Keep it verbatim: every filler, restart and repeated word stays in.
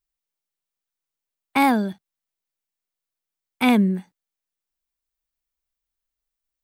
L M